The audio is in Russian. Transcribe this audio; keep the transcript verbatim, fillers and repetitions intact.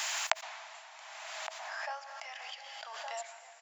Хелпер ютубер.